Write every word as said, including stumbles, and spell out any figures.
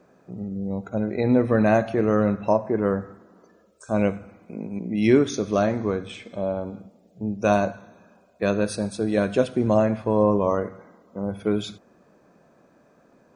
you know, kind of in the vernacular and popular kind of use of language, um, that, yeah, that sense of, yeah, just be mindful, or, you know, if there's